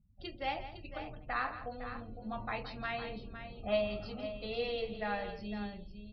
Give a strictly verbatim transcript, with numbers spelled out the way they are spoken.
quiser se conectar com uma parte mais é, de limpeza, de